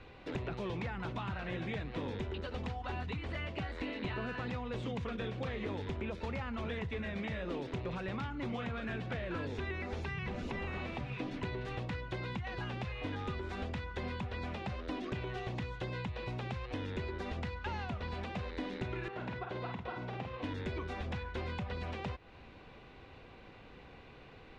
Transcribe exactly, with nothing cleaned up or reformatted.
Las colombianas paran el viento y todo Cuba dice que es genial. Los españoles sufren del cuello y los coreanos le tienen miedo. Los alemanes mueven el pelo. Sí, sí, sí.